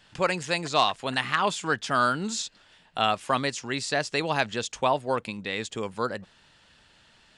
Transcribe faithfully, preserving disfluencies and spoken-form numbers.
putting things off. When the House returns uh, from its recess, they will have just twelve working days to avert a